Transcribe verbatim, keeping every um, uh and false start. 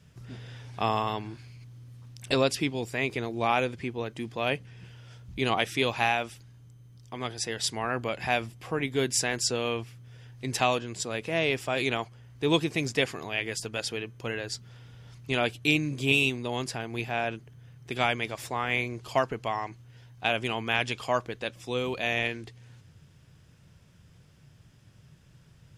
Um, it lets people think, and a lot of the people that do play, you know, I feel have, I'm not going to say are smarter, but have pretty good sense of intelligence. Like, hey, if I, you know, they look at things differently, I guess the best way to put it is, you know, like in-game, the one time we had the guy make a flying carpet bomb out of, you know, a magic carpet that flew, and